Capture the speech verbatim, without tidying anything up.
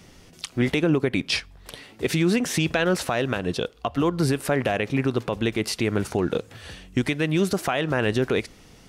We'll take a look at each. If you're using cPanel's file manager, upload the zip file directly to the public H T M L folder. You can then use the file manager to